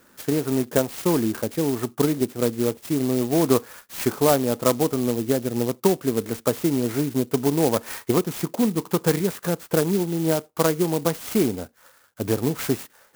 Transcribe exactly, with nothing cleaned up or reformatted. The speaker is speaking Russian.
срезанной консоли и хотела уже прыгать в радиоактивную воду с чехлами отработанного ядерного топлива для спасения жизни Табунова. И в эту секунду кто-то резко отстранил меня от проема бассейна. Обернувшись,